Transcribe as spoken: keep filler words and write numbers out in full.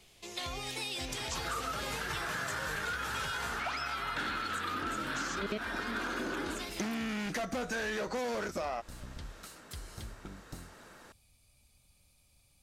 Mmm, cappatello, corta!